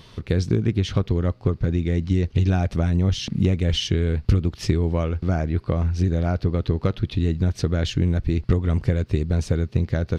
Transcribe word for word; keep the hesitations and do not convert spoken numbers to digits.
kezdődik, és hat órakor pedig egy, egy látványos, jeges produkcióval várjuk az ide látogatókat, úgyhogy egy nagyszabású ünnepi program keretében szeretnénk át